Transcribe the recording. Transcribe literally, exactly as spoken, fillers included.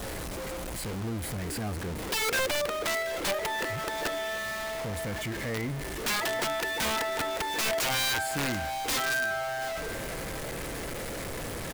So blues thing sounds good. Of course, that's your A, C.